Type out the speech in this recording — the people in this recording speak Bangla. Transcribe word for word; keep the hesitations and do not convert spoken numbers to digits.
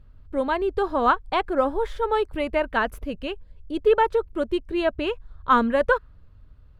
প্রমাণিত হওয়া এক রহস্যময় ক্রেতার কাছ থেকে ইতিবাচক প্রতিক্রিয়া পেয়ে আমরা তো...